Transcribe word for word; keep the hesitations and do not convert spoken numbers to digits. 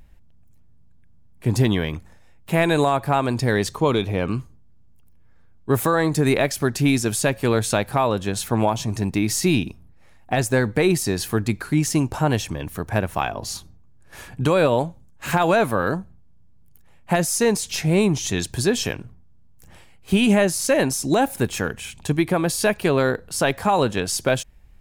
Continuing, canon law commentaries quoted him, referring to the expertise of secular psychologists from Washington, D C, as their basis for decreasing punishment for pedophiles. Doyle, however, has since changed his position. He has since left the church to become a secular psychologist specialist.